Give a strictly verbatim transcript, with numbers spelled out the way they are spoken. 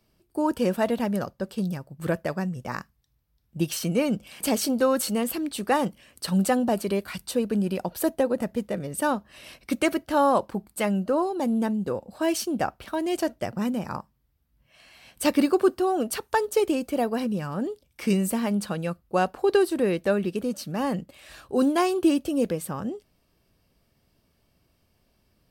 고 대화를 하면 어떻겠냐고 물었다고 합니다. 닉시는 자신도 지난 삼 주간 정장 바지를 갖춰 입은 일이 없었다고 답했다면서 그때부터 복장도 만남도 훨씬 더 편해졌다고 하네요. 자, 그리고 보통 첫 번째 데이트라고 하면 근사한 저녁과 포도주를 떠올리게 되지만 온라인 데이팅 앱에선